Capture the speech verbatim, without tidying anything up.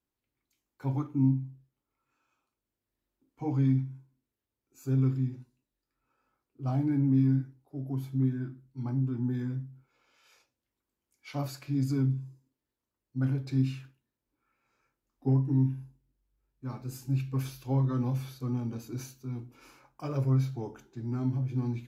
Karotten, Porree, Sellerie, Leinenmehl, Kokosmehl, Mandelmehl, Schafskäse, Meerrettich, Gurken. Ja, das ist nicht Bœuf Stroganoff, sondern das ist äh, à la Wolfsburg. Den Namen habe ich noch nicht